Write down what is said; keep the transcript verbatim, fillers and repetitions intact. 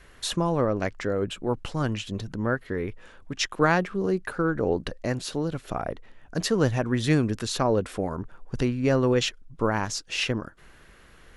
Smaller electrodes were plunged into the mercury, which gradually curdled and solidified until it had resumed the solid form with a yellowish brass shimmer.